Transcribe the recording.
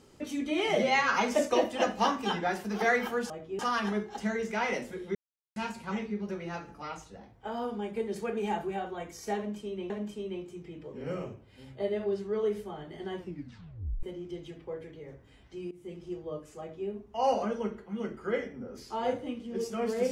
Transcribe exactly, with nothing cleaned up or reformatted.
But you did. Yeah, I sculpted a pumpkin, you guys, for the very first like time with Terry's guidance. We, we, fantastic. How many people do we have at the class today? Oh my goodness, what do we have? We have like seventeen, eighteen people today. Yeah. And it was really fun. And I think that he did your portrait here. Do you think he looks like you? Oh, I look, I look great in this. I think you it's look nice great. To